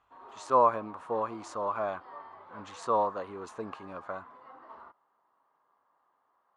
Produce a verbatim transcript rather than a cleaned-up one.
She saw him before he saw her, and she saw that he was thinking of her.